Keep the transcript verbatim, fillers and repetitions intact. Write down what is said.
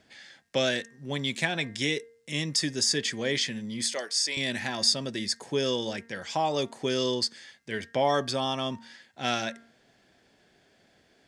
But when you kind of get into the situation and you start seeing how some of these quill, like they're hollow quills, there's barbs on them, uh,